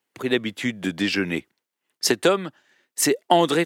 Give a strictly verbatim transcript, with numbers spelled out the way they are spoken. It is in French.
pris l'habitude de déjeuner. Cet homme, c'est André